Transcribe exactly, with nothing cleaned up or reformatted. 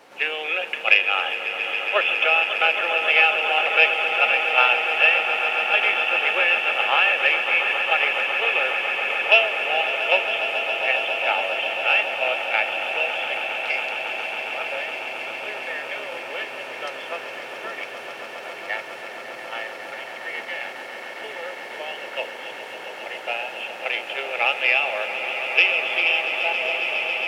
June twenty-ninth. Horse John Badger in the Avalon of Big coming class today. Ladies City wins in the high of eighteen to twenty with Ruler. twelve long close. Handsome Towers. nine caught patches full sixteen. Monday, clear near noon. Wind on Sunday thirty. Captain, high of twenty-three again. Ruler along the coast. twenty fast, twenty-two and on the hour. V O C eighty-seven.